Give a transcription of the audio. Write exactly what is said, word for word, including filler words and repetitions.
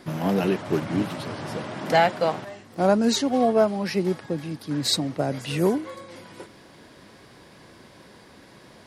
On a les produits, tout ça, c'est ça. D'accord. Dans la mesure où on va manger des produits qui ne sont pas bio,